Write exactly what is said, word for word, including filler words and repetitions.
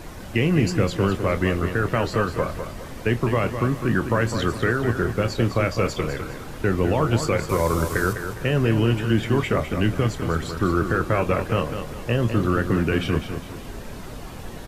Gain these customers by being RepairPal certified. They provide proof that your prices are fair with their best-in-class estimator. They're the largest site for auto repair, and they will introduce your shop to new customers through repair pal dot com and through the recommendation.